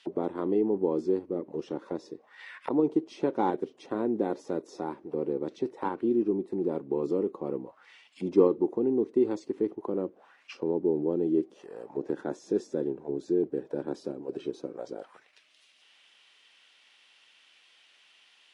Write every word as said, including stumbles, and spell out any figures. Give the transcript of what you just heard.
بر همه ما واضح و مشخصه. اما اینکه چقدر، چند درصد سهم داره و چه تغییری رو میتونه در بازار کار ما ایجاد بکنه نکته‌ای هست که فکر میکنم شما به عنوان یک متخصص در این حوزه بهتر هست در موردش اظهار نظر کنید.